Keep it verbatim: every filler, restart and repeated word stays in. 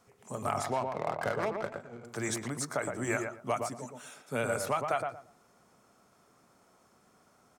Ona slova prvaka Európe, tri Splitska i dvije, dva, svatá